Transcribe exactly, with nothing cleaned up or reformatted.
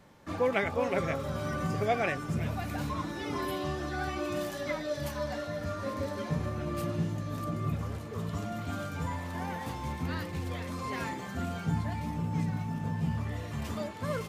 コロナがコロナが分かれへん。